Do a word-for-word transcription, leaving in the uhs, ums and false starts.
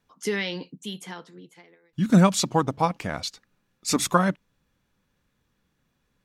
doing detailed retailer. You can help support the podcast. Subscribe